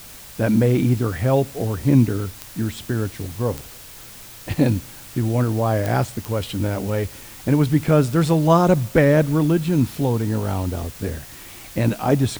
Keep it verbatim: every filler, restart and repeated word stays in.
that may either help or hinder your spiritual growth. And people wonder why I asked the question that way. And it was because there's a lot of bad religion floating around out there. And I just